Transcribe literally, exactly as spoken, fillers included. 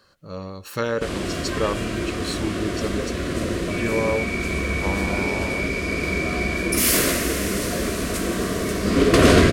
fair, správný soudit za věci, které udělal. A